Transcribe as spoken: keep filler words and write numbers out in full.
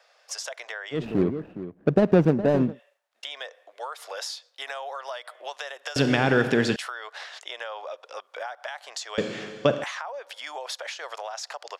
it's a secondary issue. But that doesn't then deem it worthless, you know, or like, well, then it doesn't matter if there's a true, you know, a, a back, backing to it. But how have you, especially over the last couple of